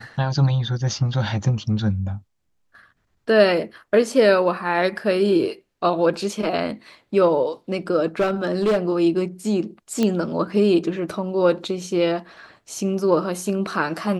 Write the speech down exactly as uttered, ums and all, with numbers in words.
那要这么一说，这星座还真挺准的。对，而且我还可以，呃，我之前有那个专门练过一个技技能，我可以就是通过这些星座和星盘看